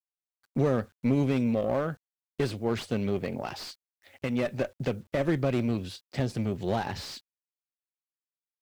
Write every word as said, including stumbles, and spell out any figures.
where moving more is worse than moving less. And yet the, the everybody moves tends to move less.